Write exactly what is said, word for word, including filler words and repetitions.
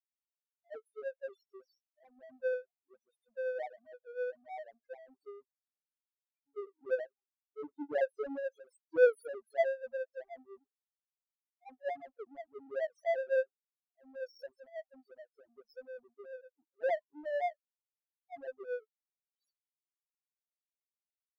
hopefully a hostess and member with us today. I don't know if they're in that. I'm trying to. But yeah, thank you guys so much. I'm still so excited about the one hundred. I'm planning on putting that video out Saturday, unless something happens and I can't get somewhere to do it. Yeah, you know what? I'm going to do it.